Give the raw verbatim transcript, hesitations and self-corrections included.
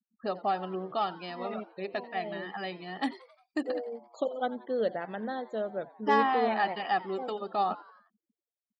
เผื่อพลอยมันรู้ก่อนไงว่ามันเฮ้ยแปลกๆนะอะไรเงี้ยคนวันเกิดอ่ะมันน่าจะแบบรู้ตัวอาจจะแอบรู้ตัวก่อน